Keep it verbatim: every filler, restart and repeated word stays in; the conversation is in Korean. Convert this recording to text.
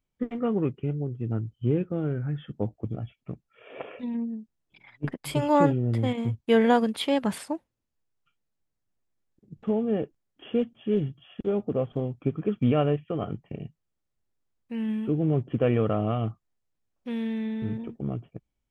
생각으로 이렇게 한 건지 난 이해가 할 수가 없거든, 아직도. 음, 그 이렇게 시켜주면은 친구한테 또, 연락은 취해봤어? 처음에 취했지, 취하고 나서 걔가 계속 미안했어, 나한테. 음, 조금만 기다려라. 응, 음, 조금만 기다려.